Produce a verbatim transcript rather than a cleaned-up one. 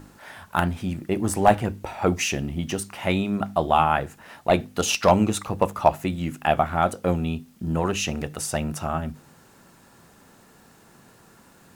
And he, it was like a potion. He just came alive, like the strongest cup of coffee you've ever had, only nourishing at the same time.